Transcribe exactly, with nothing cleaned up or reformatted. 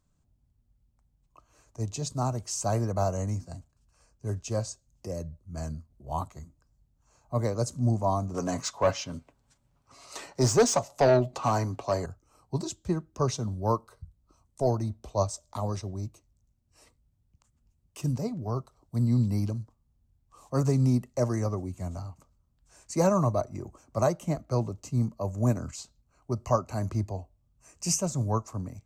They're just not excited about anything. They're just dead men walking. Okay, let's move on to the next question. Is this a full-time player? Will this person work forty plus hours a week? Can they work when you need them? Or do they need every other weekend off? See, I don't know about you, but I can't build a team of winners with part-time people. It just doesn't work for me.